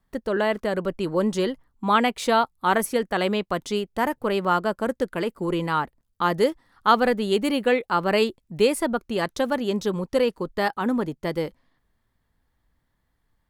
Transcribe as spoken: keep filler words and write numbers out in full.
ஆயிரத்து தொள்ளாயிரத்து அறுபத்தி ஒன்றில் மானெக்ஷா அரசியல் தலைமை பற்றி தரக்குறைவாக கருத்துக்களைக் கூறினார், அது அவரது எதிரிகள் அவரை தேசபக்தியற்றவர் என்று முத்திரை குத்த அனுமதித்தது.